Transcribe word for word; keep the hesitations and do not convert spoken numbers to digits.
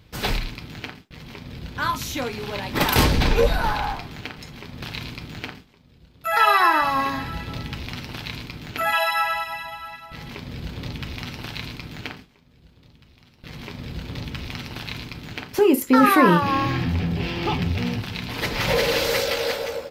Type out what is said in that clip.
I'll show you what I got. Ah. Please feel free.